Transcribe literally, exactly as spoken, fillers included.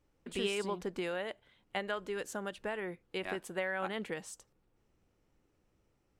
be able to do it, and they'll do it so much better if yeah. it's their own I, interest.